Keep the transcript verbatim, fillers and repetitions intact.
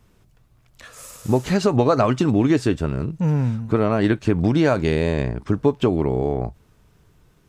뭐 해서 뭐가 나올지는 모르겠어요, 저는. 음. 그러나 이렇게 무리하게 불법적으로